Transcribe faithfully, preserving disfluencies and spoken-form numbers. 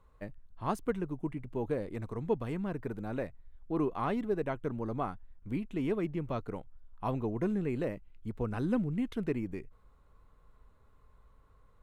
ஹாஸ்பிடலுக்கு கூட்டிட்டு போக எனக்கு ரொம்ப பயமா இருக்கிறதுனால ஒரு ஆயுர்வேத டாக்டர் மூலமா வீட்லயே வைத்தியம் பார்க்கறோம். அவங்க உடல்நிலையில இப்போ நல்ல முன்னேற்றம் தெரியுது.